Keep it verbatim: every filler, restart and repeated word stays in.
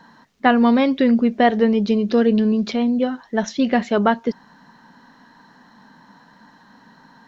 Dal momento in cui perdono i genitori in un incendio, la sfiga si abbatte